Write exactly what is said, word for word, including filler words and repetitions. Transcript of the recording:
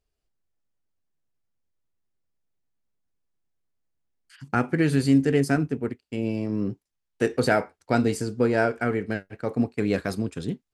Ah, pero eso es interesante porque, mm, te- o sea, cuando dices voy a abrir mercado, como que viajas mucho, ¿sí?